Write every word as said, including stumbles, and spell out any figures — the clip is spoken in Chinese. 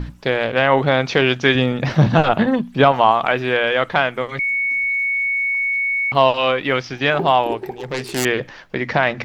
对，但是我可能确实最近比较忙，而且要看的东西，然后有时间的话，我肯定会去会去看一看。